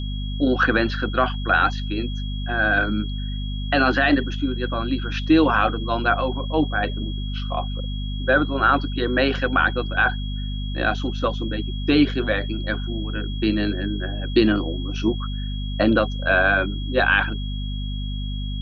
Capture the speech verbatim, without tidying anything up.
ongewenst gedrag plaatsvindt. Um, en dan zijn de bestuurders die het dan liever stilhouden dan daarover openheid te moeten verschaffen. We hebben het al een aantal keer meegemaakt dat we eigenlijk ja, soms zelfs een beetje tegenwerking ervoeren binnen een, uh, binnen een onderzoek. En dat uh, ja, eigenlijk